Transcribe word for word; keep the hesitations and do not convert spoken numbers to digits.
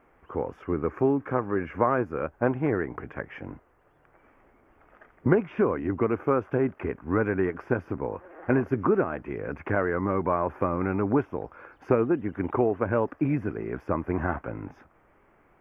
of course, with a full coverage visor and hearing protection. Make sure you've got a first aid kit readily accessible, and it's a good idea to carry a mobile phone and a whistle so that you can call for help easily if something happens.